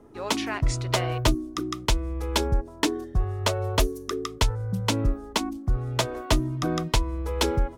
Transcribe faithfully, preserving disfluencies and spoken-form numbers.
Your tracks today.